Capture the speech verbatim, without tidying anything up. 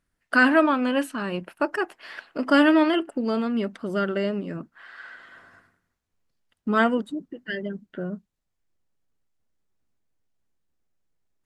Kahramanlara sahip. Fakat o kahramanları kullanamıyor, pazarlayamıyor. Marvel çok güzel yaptı.